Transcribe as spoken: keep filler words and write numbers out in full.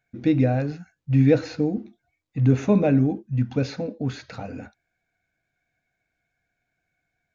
Pégase du Verseau et de Fomalhaut du Poisson austral.